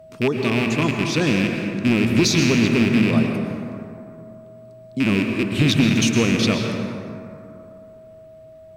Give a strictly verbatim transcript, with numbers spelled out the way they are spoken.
what Donald Trump was saying, you know, if this is what he's going to be like, you know, he's going to destroy himself.